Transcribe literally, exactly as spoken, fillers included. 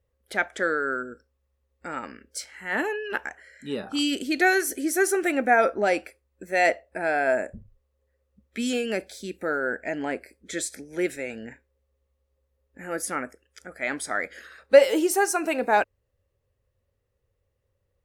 chapter um ten. Yeah. He he does he says something about like that uh being a keeper and like just living. Oh, it's not a th- okay, I'm sorry. But he says something about